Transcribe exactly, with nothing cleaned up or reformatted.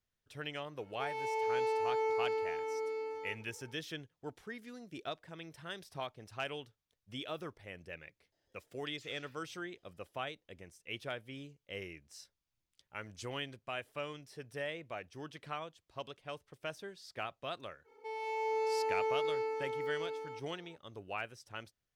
Turning on the Why This Times Talk podcast. In this edition, we're previewing the upcoming Times Talk entitled The Other Pandemic, the fortieth anniversary of the fight against H I V AIDS. I'm joined by phone today by Georgia College Public Health Professor Scott Butler. Scott Butler, thank you very much for joining me on the Why This Times.